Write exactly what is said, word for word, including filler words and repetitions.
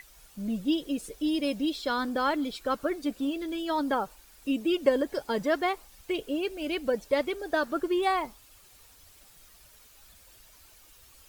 मिगी इस हीरे दी शानदार लिश्का पर जकीन नेईं औंदा! इ'दी डलक अजब ऐ ते एह् मेरे बजटै दे मताबक बी ऐ।